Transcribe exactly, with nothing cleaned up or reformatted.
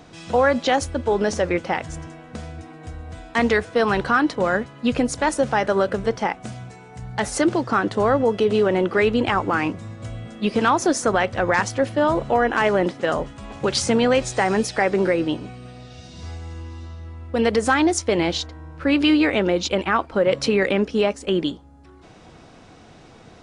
or adjust the boldness of your text. Under Fill and Contour, you can specify the look of the text. A simple contour will give you an engraving outline. You can also select a raster fill or an island fill, which simulates Diamond Scribe engraving. When the design is finished, preview your image and output it to your M P X eighty.